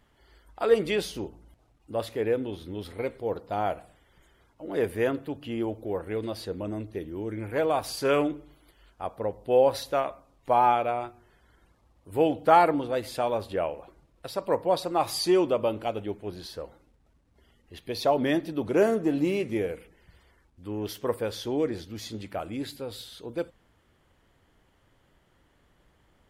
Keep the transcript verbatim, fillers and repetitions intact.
Além disso, nós queremos nos reportar a um evento que ocorreu na semana anterior em relação à proposta para voltarmos às salas de aula. Essa proposta nasceu da bancada de oposição, especialmente do grande líder dos professores, dos sindicalistas, o deputado